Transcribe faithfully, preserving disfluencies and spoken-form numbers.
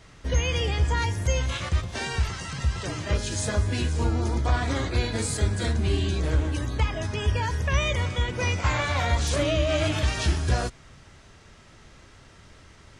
Don't let yourself be fooled by her innocent demeanor. You'd better be afraid of the great Ashley.